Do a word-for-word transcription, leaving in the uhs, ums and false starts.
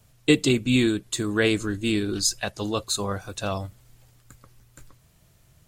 It debuted to rave reviews at the Luxor Hotel.